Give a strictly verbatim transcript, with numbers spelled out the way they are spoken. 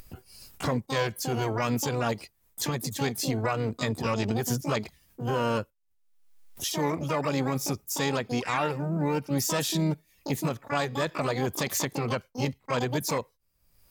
compared to the ones in like twenty twenty-one and twenty twenty. It's like the, sure, nobody wants to say like the R word recession. It's not quite that, but like the tech sector got hit quite a bit. So